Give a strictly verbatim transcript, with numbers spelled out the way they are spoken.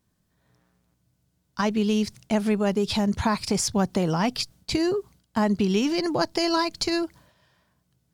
I believe everybody can practice what they like to and believe in what they like to.